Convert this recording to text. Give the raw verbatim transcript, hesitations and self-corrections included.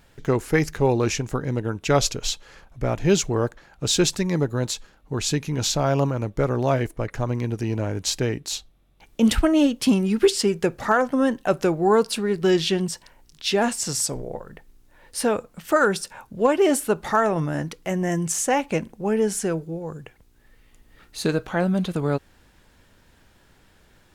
Mexico Faith Coalition for Immigrant Justice about his work assisting immigrants who are seeking asylum and a better life by coming into the United States. In twenty eighteen, you received the Parliament of the World's Religions Justice Award. So first, what is the Parliament? And then second, what is the award? So the Parliament of the World